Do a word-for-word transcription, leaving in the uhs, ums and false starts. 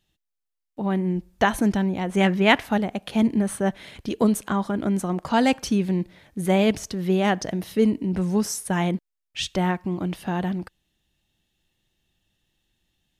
Und das sind dann ja sehr wertvolle Erkenntnisse, die uns auch in unserem kollektiven Selbstwert, Empfinden, Bewusstsein stärken und fördern können.